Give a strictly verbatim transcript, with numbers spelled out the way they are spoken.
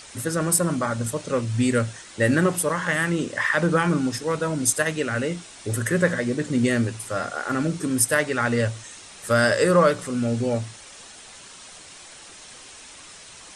انفذها مثلا بعد فتره كبيره، لان انا بصراحه يعني حابب اعمل المشروع ده ومستعجل عليه، وفكرتك عجبتني جامد فانا ممكن مستعجل عليها. فايه رايك في الموضوع؟